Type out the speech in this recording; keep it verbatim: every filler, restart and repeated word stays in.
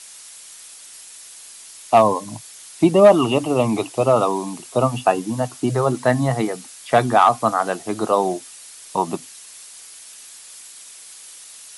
اه، في دول غير انجلترا، لو انجلترا مش عايزينك في دول تانية هي بتشجع اصلا على الهجرة و... وبت...